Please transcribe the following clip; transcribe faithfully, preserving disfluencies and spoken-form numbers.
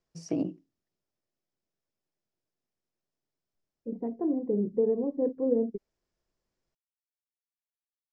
Sí, Exactamente, debemos ser prudentes.